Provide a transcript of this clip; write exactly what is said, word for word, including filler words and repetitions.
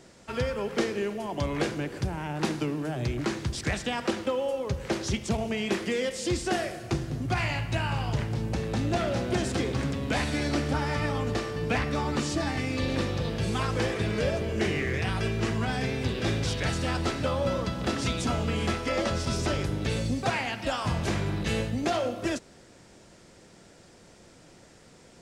A little bitty woman let me cry in the rain. Scratched out the door, she told me to get. She said, bad dog, no biscuit. Back in the pound, back on the chain. My baby left me out in the rain. Scratched out the door, she told me to get. She said, bad dog, no biscuit.